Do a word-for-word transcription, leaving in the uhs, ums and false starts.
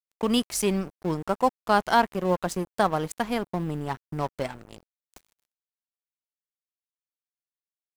Nixin, kuinka kokkaat arkiruokasi tavallista helpommin ja nopeammin.